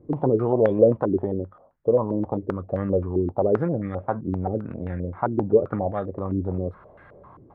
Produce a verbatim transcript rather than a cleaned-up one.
انت مشغول والله، انت اللي فينك. قلت له والله كنت كمان مشغول. طب عايزين نحد... نعد- يعني نحدد وقت مع بعض كده وننزل نقعد.